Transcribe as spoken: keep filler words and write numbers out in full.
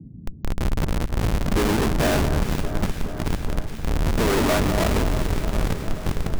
Storyline one.